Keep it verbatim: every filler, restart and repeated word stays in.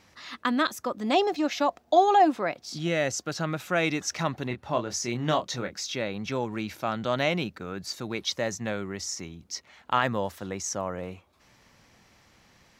And that's got the name of your shop all over it. Yes, but I'm afraid it's company policy not to exchange or refund on any goods for which there's no receipt. I'm awfully sorry.